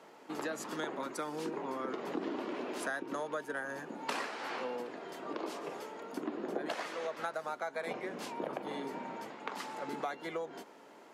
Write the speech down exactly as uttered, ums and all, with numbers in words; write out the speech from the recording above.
just मैं पहुंचा हूं और शायद नौ बज रहे हैं, तो अभी हम लोग अपना धमाका करेंगे क्योंकि अभी बाकी लोग